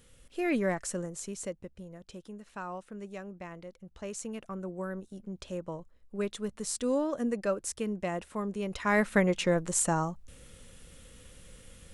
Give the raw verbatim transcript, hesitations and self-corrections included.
"Here, Your Excellency," said Peppino, taking the fowl from the young bandit and placing it on the worm-eaten table, which, with the stool and the goatskin bed, formed the entire furniture of the cell.